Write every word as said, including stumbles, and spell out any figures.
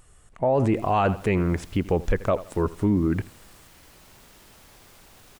all the odd things people pick up for food.